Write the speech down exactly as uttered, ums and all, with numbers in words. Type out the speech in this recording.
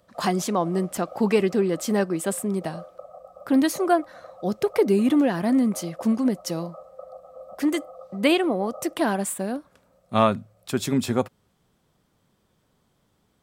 관심 없는 척 고개를 돌려 지나고 있었습니다. 그런데 순간 어떻게 내 이름을 알았는지 궁금했죠. 근데 내 이름 어떻게 알았어요? 아, 저 지금 제가